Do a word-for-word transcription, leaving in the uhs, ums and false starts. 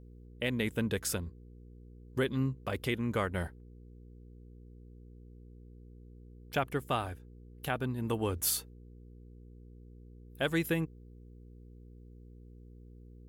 and Nathan Dixon. Written by Caden Gardner. Chapter five. Cabin in the Woods. Everything